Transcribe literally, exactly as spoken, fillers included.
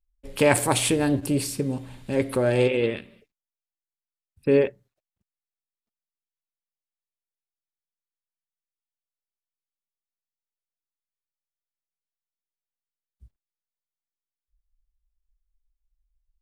che è affascinantissimo, ecco, e sì,